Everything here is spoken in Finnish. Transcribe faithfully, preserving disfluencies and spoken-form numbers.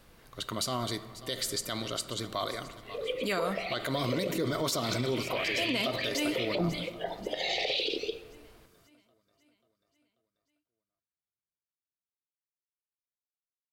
Koska mä saan siitä tekstistä ja musasta tosi paljon. Joo. Vaikka mä, mä, mä osaan sen ulkoa, siis ei tarvitse sitä kuunnella.